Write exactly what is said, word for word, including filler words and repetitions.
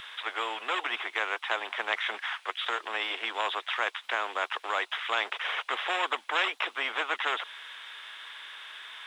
the goal. Nobody could get a telling connection, but certainly he was a threat down that right flank. Before the break, the visitors